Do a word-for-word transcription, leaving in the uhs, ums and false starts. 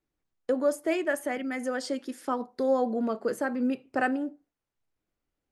Eu gostei da série, mas eu achei que faltou alguma coisa, sabe, me pra mim